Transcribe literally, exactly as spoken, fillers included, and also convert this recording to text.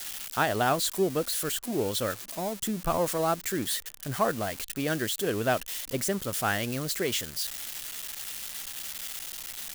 I allow schoolbooks for schools are all too powerful, obtruse, and hard-like to be understood without exemplifying illustrations.